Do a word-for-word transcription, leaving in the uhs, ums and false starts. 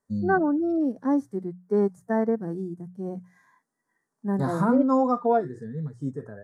なうん。のに、愛してるって伝えればいいだけなんいや、だよね。反応が怖いですよね、今聞いてたら。